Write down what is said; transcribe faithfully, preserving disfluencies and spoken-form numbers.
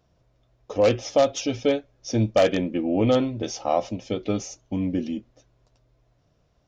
Kreuzfahrtschiffe sind bei den Bewohnern des Hafenviertels unbeliebt.